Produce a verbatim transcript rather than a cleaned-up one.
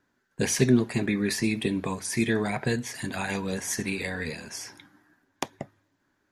The signal can be received in both Cedar Rapids and Iowa City areas.